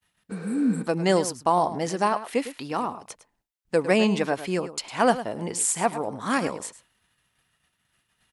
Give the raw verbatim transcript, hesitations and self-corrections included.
The mill's bomb is about fifty yards. The range of a field telephone is several miles.